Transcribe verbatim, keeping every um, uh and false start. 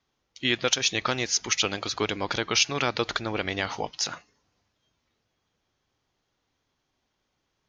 I jednocześnie koniec spuszczonego z góry mokrego sznura dotknął ramienia chłopca.